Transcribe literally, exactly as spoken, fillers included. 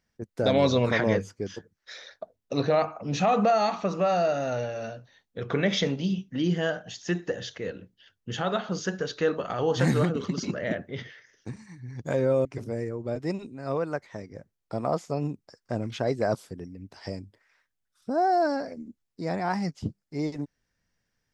ده التانية معظم الحاجات. وخلاص كده. لكن مش هقعد بقى احفظ بقى. الكونكشن دي ليها ست اشكال. مش هقعد احفظ ست اشكال بقى، هو شكل واحد وخلصنا يعني. ايوه كفايه. وبعدين اقول لك حاجه، انا اصلا انا مش عايز اقفل الامتحان. ف يعني عادي، ايه